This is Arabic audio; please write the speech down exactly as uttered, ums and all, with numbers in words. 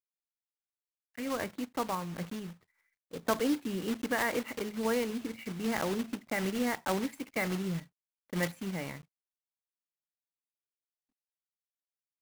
أيوه أكيد طبعًا، أكيد. طَب أنتِ أنتِ بقى إيه الح الهواية اللي أنتِ بتحبيها أو أنتِ بتعمليها أو نِفْسِك تعمليها، تمارسيها يعني؟